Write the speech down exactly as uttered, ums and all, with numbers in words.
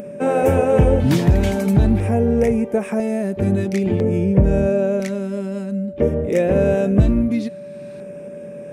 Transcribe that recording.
يا من حليت حياتنا بالإيمان، يا من